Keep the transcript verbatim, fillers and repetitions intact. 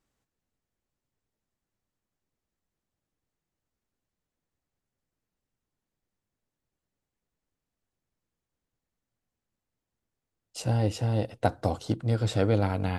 ใช่ใช่ตัดต่อคลิปเนี่ยก็ใช้เวลานาน